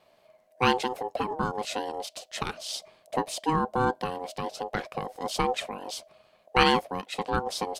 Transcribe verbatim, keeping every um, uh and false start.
ranging from pinball machines to chess to obscure board games dating back over the centuries, many of which had long since